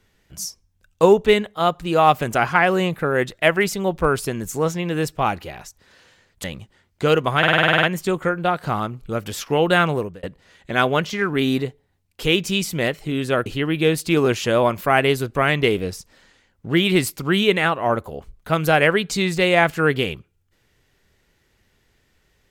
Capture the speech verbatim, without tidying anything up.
Open up the offense. I highly encourage every single person that's listening to this podcast, go to behind the steel curtain dot com. You'll have to scroll down a little bit, and I want you to read K T Smith, who's our Here We Go Steelers show on Fridays with Brian Davis. Read his three and out article. Comes out every Tuesday after a game.